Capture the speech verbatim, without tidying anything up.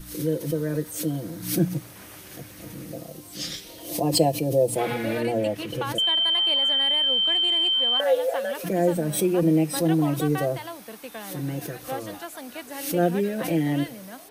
the, the rabbit sing. Watch after this. I don't know where I can take it. Guys, I'll see you in the next one when I do the, the makeup. Love you and